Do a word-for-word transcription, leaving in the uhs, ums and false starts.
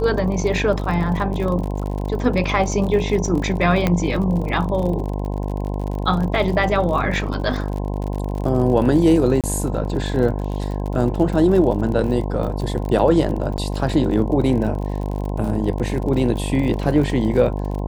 歌的那些社团啊，他们就就特别开心，就去组织表演节目，然后呃带着大家玩什么的。嗯，我们也有类似的，就是嗯，通常因为我们的那个就是表演的，它是有一个固定的，嗯，也不是固定的区域，它就是一个